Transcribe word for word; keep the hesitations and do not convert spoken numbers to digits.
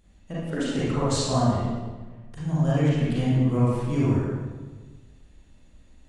At first they corresponded, then the letters began to grow fewer.